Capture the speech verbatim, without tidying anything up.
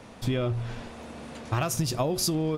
Wir, war das nicht auch so,